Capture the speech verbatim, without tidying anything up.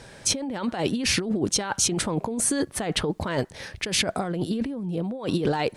一千两百一十五家新创公司在筹款，这是二零一六年末以来